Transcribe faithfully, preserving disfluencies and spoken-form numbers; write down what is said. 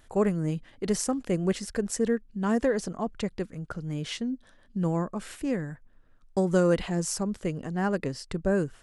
Accordingly, it is something which is considered neither as an object of inclination nor of fear, although it has something analogous to both.